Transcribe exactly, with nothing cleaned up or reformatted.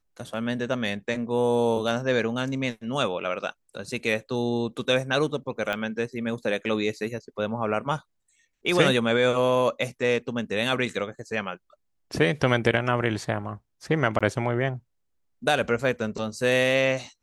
Casualmente también tengo ganas de ver un anime nuevo, la verdad. Entonces, si quieres, tú, tú te ves Naruto porque realmente sí me gustaría que lo vieses y así podemos hablar más. Y bueno, Sí, yo me veo este Tu Mentira en Abril, creo que es que se llama. sí, Tu mentira en abril se llama. Sí, me parece muy bien. Dale, perfecto. Entonces,